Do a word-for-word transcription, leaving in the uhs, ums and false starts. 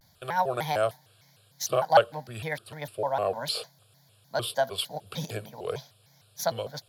an hour and a half. It's not like we'll be here three or four hours. Most of us won't be anyway. Some of us